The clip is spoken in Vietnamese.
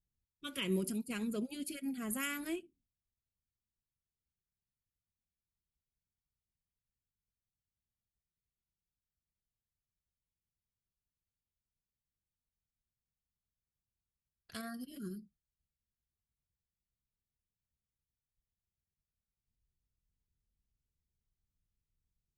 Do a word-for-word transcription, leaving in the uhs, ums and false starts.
Hoa cải màu trắng trắng giống như trên Hà Giang ấy. À thế hả?